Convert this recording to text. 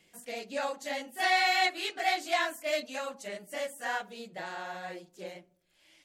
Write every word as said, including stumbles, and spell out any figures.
Dievčence, vy brežianske dievčence, sa vydajte.